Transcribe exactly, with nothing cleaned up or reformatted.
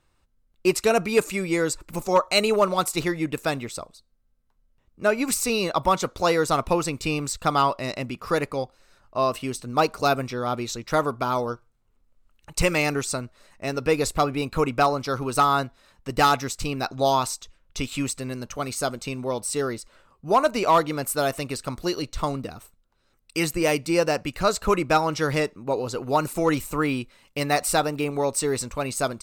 It's going to be a few years before anyone wants to hear you defend yourselves. Now, you've seen a bunch of players on opposing teams come out and, and be critical of Houston. Mike Clevenger, obviously, Trevor Bauer, Tim Anderson, and the biggest probably being Cody Bellinger, who was on the Dodgers team that lost to Houston in the twenty seventeen World Series. One of the arguments that I think is completely tone deaf is the idea that because Cody Bellinger hit, what was it, one forty-three in that seven-game World Series in twenty seventeen,